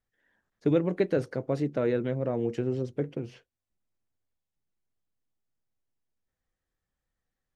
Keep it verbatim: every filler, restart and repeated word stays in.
Súper porque te has capacitado y has mejorado mucho esos aspectos.